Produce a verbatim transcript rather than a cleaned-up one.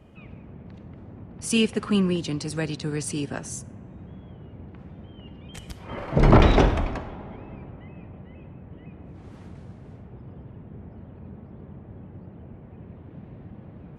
See if the Queen Regent is ready to receive us.